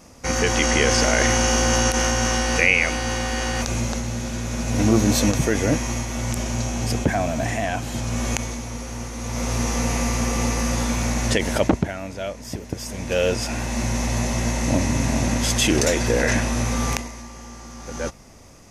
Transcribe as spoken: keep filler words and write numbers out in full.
fifty P S I. Damn. Removing some refrigerant. It's a pound and a half. Take a couple pounds out and see what this thing does. There's two right there.